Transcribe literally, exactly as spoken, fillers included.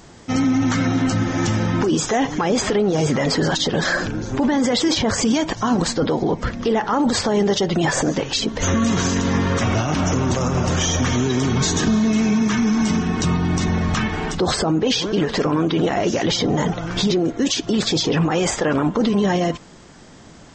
Bu izdə Maestro Niyazidən söz açırıq. Bu bənzərsiz şəxsiyyət avqustda doğulub. Elə avqust ayındaca dünyasını dəyişib. doxsan beş il ötür onun dünyaya gəlişindən. iyirmi üç il keçir Maestro'nun bu dünyaya